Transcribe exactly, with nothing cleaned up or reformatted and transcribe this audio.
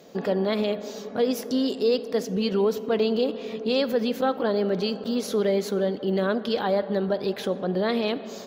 करना है और इसकी एक तस्बीह रोज़ पढ़ेंगे। ये वजीफ़ा कुरान मजीद की सूरह सूरह इनाम की आयत नंबर एक सौ पंद्रह है।